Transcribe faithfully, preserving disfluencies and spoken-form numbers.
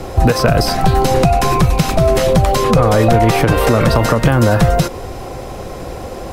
this says. Oh, I really should have let myself drop down there.